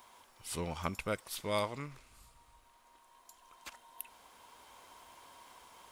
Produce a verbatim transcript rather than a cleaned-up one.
So, Handwerkswaren.